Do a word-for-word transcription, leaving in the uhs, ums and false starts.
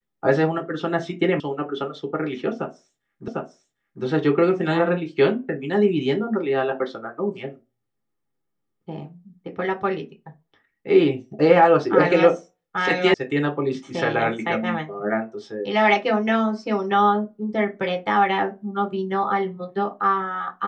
A veces una persona sí tiene, son una persona súper religiosa. Entonces, entonces yo creo que al final la religión termina dividiendo en realidad a las personas, no uniendo. Sí, tipo la política. Y es algo así, es que Algo lo, es, se algo, tiende, se tiende a sí, politizar la religión misma, exactamente. ¿verdad? Y la Entonces, verdad que uno, si uno interpreta, ahora uno vino al mundo